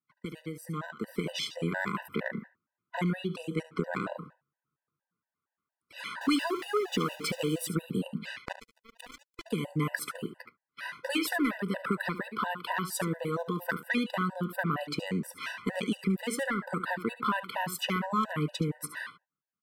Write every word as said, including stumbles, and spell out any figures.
that it is not the fish they are after, and reday their throw. We hope you enjoyed today's reading. Again next week. Please remember that Procovery podcasts are available for free download from iTunes, and that you can visit our Procovery podcast channel on iTunes